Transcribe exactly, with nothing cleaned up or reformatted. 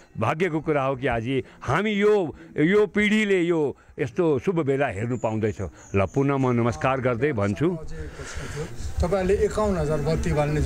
भाग्यको कुरा हो कि आज हामी यो यो पिँढीले यो यस्तो शुभ बेला हेर्नु पाउँदैछौँ। ल पुनः म नमस्कार गर्दै भन्छु। तपाईँले एकाउन्न हजार बत्ती बाल्ने